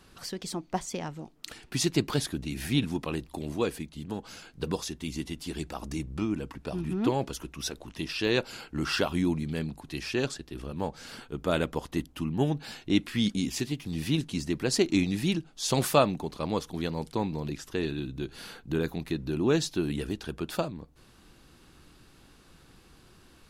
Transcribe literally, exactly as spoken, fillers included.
ceux qui sont passés avant. Puis c'était presque des villes, vous parlez de convois, effectivement. D'abord, c'était, ils étaient tirés par des bœufs la plupart mm-hmm. du temps, parce que tout ça coûtait cher. Le chariot lui-même coûtait cher, c'était vraiment euh, pas à la portée de tout le monde. Et puis, c'était une ville qui se déplaçait, et une ville sans femmes, contrairement à ce qu'on vient d'entendre dans l'extrait de, de, de la conquête de l'Ouest, il y avait très peu de femmes.